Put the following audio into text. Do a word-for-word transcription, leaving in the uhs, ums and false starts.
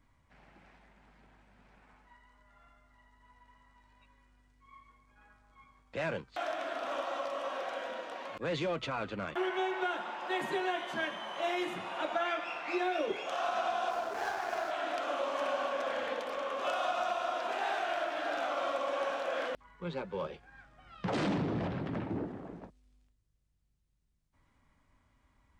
Parents, where's your child tonight? Remember, this election is about you! Where's that boy?